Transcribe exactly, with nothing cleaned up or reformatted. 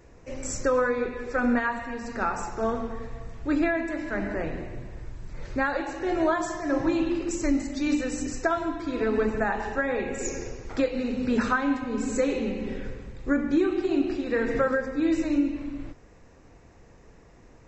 Story from Matthew's Gospel, we hear a different thing. Now, it's been less than a week since Jesus stung Peter with that phrase, "Get me behind me, Satan," rebuking Peter for refusing